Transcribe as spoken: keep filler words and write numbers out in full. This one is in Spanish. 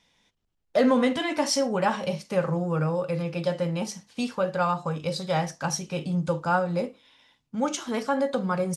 El momento en el que aseguras este rubro, en el que ya tenés fijo el trabajo y eso ya es casi que intocable, muchos dejan de tomar en